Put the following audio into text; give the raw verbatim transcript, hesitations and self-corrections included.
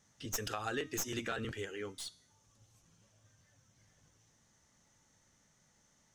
Die Zentrale des illegalen Imperiums.